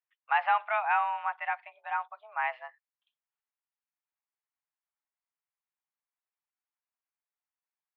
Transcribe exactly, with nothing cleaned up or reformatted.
Mas é um, pro, é um material que tem que durar um pouquinho mais, né?